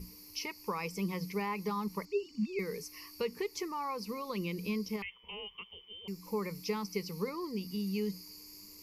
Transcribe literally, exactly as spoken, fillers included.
Chip pricing has dragged on for eight years, but could tomorrow's ruling in Intel's Court of Justice ruin the E U's